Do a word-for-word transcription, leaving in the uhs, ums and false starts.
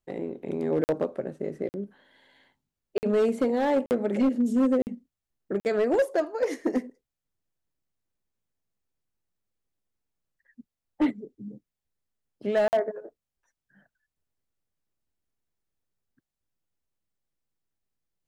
en, en Europa, por así decirlo. Y me dicen, ay, que porque, porque me gusta, pues. Claro,